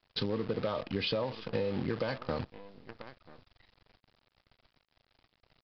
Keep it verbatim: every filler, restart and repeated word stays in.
a little bit about yourself and your background.